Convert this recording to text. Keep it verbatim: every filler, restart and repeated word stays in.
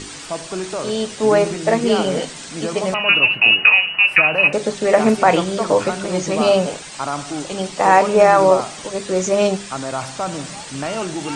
y tú entras y, y tienes que tú estuvieras en París o que estuvieses en, en Italia o, o que estuvieses en